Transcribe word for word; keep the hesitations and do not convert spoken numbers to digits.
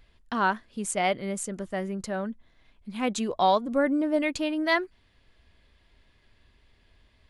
"Ah," he said in a sympathizing tone, "and had you all the burden of entertaining them?"